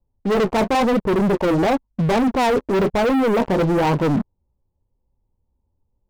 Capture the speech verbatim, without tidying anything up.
ஒரு கதாவை புரிந்து கொள்ள பன்காய் ஒரு பயனுள்ள கருவியாகும்.